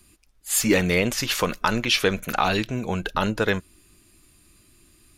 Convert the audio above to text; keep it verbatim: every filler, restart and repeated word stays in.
Sie ernähren sich von angeschwemmten Algen und anderem